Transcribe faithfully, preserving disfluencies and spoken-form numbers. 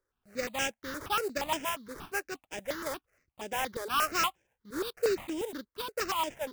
यदा तेषां दलः विश्वकप् अजयत् तदा जनाः वीथीषु नृत्यन्तः आसन्।